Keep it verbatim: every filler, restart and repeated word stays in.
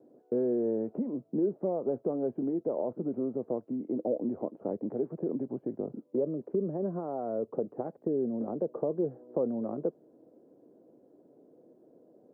Øh, Kim, nede fra Restaurant Resumé, der også besluttet sig for at give en ordentlig håndsrækning. Kan du fortælle om det projekt også? Jamen, Kim, han har kontaktet nogle andre kokke for nogle andre